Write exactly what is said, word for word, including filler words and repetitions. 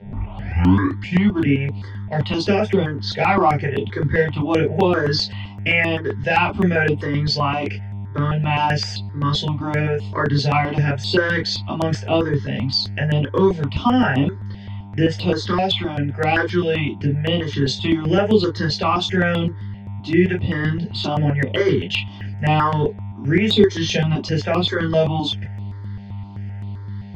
puberty, our testosterone skyrocketed compared to what it was, and that promoted things like bone mass, muscle growth, our desire to have sex, amongst other things. And then over time, this testosterone gradually diminishes. So your levels of testosterone do depend some on your age. Now, research has shown that testosterone levels